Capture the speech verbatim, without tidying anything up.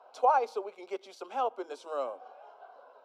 twice so we can get you some help in this room.